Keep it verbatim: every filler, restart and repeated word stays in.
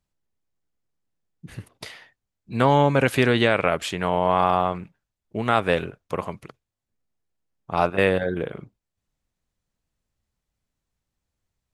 No me refiero ya a rap, sino a una Adele, por ejemplo. Adele.